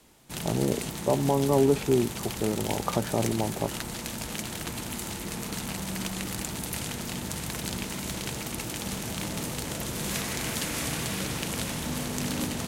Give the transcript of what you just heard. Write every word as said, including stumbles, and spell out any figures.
Hani ben mangalda şey çok severim abi, kaşarlı mantar.